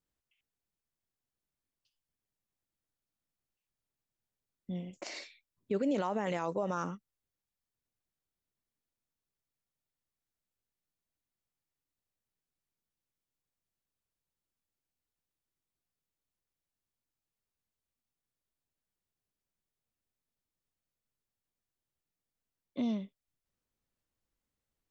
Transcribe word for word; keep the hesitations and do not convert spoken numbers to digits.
嗯，有跟你老板聊过吗？嗯